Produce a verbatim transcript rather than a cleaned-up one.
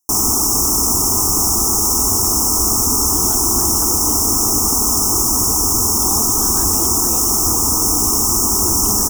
All summer I prayed and prayed and prayed for a